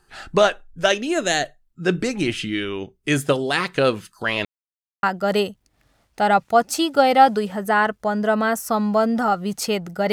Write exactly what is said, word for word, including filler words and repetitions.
But the idea that the big issue is the lack of grand गरे तर पछि गएर दुई हजार पन्ध्रमा सम्बन्ध विच्छेद गरे